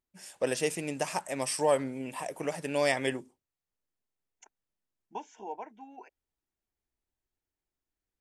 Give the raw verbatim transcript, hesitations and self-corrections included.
ولا شايف ان ده حق مشروع من حق كل واحد ان هو يعمله؟ بص هو برضو